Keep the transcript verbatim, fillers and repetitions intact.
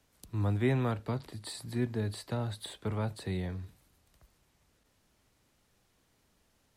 Man vienmēr paticis dzirdēt stāstus par vecajiem.